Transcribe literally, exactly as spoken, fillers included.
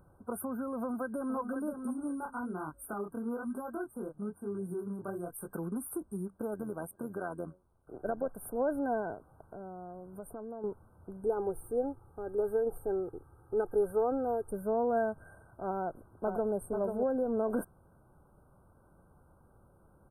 Прослужила в эм вэ дэ много лет. Именно она стала примером для дочери, научила ее не бояться трудностей и преодолевать преграды. Работа сложная, в основном для мужчин, для женщин напряженная, тяжелая, огромная сила воли, много